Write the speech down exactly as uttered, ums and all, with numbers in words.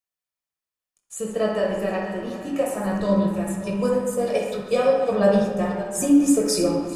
Se trata de características anatómicas que pueden ser estudiados por la vista, sin disección.